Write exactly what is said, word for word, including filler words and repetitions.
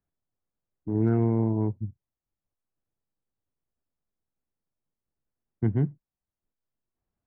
No. Ujú.